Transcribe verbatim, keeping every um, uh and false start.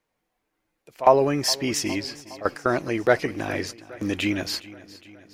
The following species are currently recognized in the genus.